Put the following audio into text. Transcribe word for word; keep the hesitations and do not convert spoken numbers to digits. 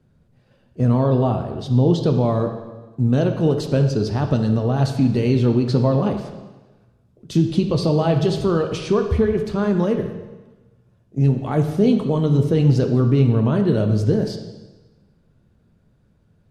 in our lives, most of our medical expenses happen in the last few days or weeks of our life to keep us alive just for a short period of time later. You know, I think one of the things that we're being reminded of is this.